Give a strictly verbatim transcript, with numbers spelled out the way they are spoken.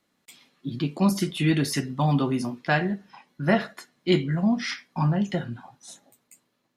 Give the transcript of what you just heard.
Il est constitué de sept bandes horizontales vertes et blanches en alternance.